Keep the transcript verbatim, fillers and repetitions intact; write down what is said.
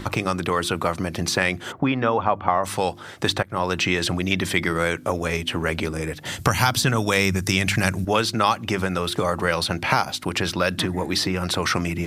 knocking on the doors of government and saying, we know how powerful this technology is and we need to figure out a way to regulate it, perhaps in a way that the internet was not given those guardrails and passed, which has led to what we see on social media.